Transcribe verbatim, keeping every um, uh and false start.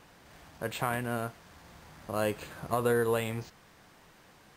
a China, like other lame